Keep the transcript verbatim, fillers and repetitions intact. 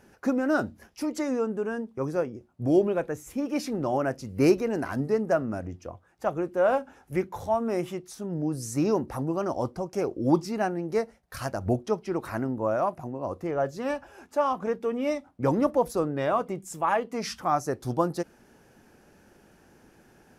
그러면은 출제위원들은 여기서 모음을 갖다 세 개씩 넣어놨지 네 개는 안 된단 말이죠. 자, 그럴 때 willkommen hier zum Museum. 박물관은 어떻게 오지라는 게 가다. 목적지로 가는 거예요. 박물관 어떻게 가지? 자, 그랬더니 명령법 썼네요. Die zweite Straße. 두 번째.